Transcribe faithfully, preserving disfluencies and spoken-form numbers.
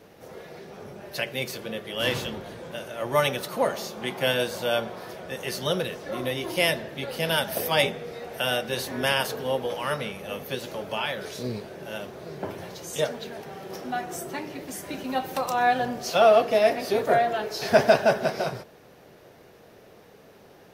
techniques of manipulation uh, are running its course because um, it's limited. You know, you can't, you cannot fight uh, this mass global army of physical buyers. Mm. Uh, yeah. Max, thank you for speaking up for Ireland. Oh, okay, thank super. You very much.